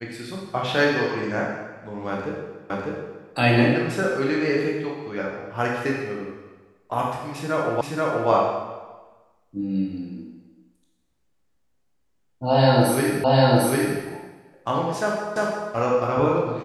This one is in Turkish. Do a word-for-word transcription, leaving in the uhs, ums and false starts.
istiyorsun, aşağıya doğru iner normalde. Normalde. Aynen. Bende mesela öyle bir efekt yoktu yani o hareket etmiyordum. Artık mesela o mesela o var. Hmm. Vay anasını. Dolayı, Vay anasını. dolayı ama mesela, mesela ara, arabaların